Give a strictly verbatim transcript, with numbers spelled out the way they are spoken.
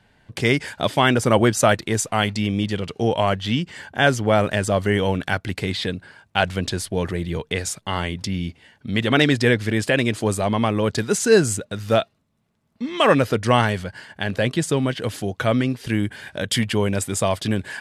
Okay, uh, find us on our website, s i d media dot org, as well as our very own application, Adventist World Radio, S I D Media. My name is Derek Viri, standing in for Zama Malote. This is the Maranatha Drive, and thank you so much for coming through uh, to join us this afternoon.